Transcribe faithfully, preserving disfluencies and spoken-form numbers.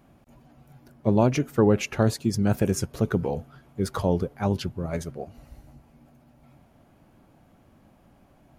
A logic for which Tarski's method is applicable is called algebraizable.